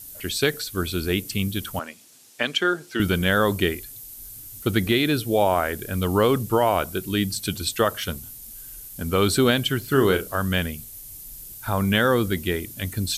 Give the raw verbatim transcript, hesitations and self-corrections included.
chapter six, verses eighteen to twenty. Enter through the narrow gate. For the gate is wide, and the road broad that leads to destruction, and those who enter through it are many. How narrow the gate, and constricted